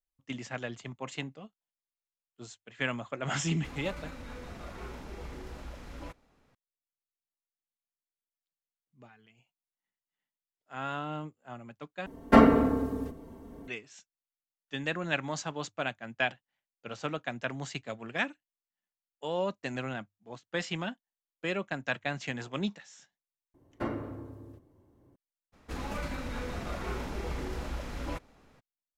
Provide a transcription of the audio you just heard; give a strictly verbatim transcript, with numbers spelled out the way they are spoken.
utilizarla al cien por ciento, pues prefiero mejor la más inmediata. Vale. Ah, ahora me toca. Es tener una hermosa voz para cantar, pero solo cantar música vulgar, o tener una voz pésima, pero cantar canciones bonitas.